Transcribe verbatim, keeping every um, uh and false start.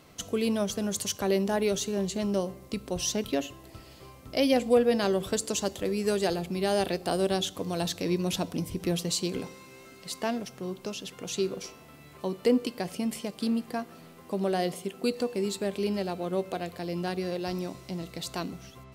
masculinos de nuestros calendarios siguen siendo tipos serios, ellas vuelven a los gestos atrevidos y a las miradas retadoras como las que vimos a principios de siglo. Están los productos explosivos, auténtica ciencia química como la del circuito que Diss Berlin elaboró para el calendario del año en el que estamos.